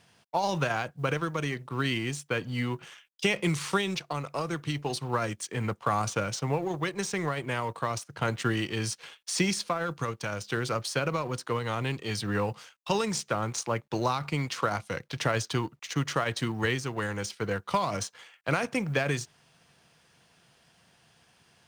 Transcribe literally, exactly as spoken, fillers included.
all that, but everybody agrees that you can't infringe on other people's rights in the process. And what we're witnessing right now across the country is ceasefire protesters upset about what's going on in Israel, pulling stunts like blocking traffic to try to, to try to raise awareness for their cause. And I think that is